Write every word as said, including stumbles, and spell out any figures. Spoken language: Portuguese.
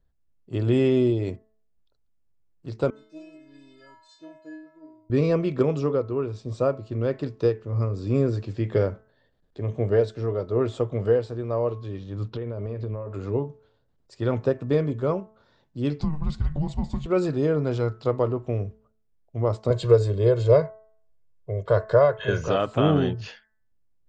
Ele, ele também tem, ele é, diz que é um técnico bem amigão dos jogadores, assim, sabe? Que não é aquele técnico ranzinza que fica, que não conversa com os jogadores, só conversa ali na hora de, de- do treinamento e na hora do jogo. Diz que ele é um técnico bem amigão e ele também parece que ele gosta bastante de brasileiro, né? Já trabalhou com, com bastante brasileiro já, com o Kaká, com o Cafu. Exatamente.